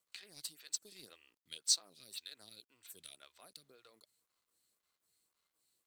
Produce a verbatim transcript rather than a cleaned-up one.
Kreativ inspirieren mit zahlreichen Inhalten für deine Weiterbildung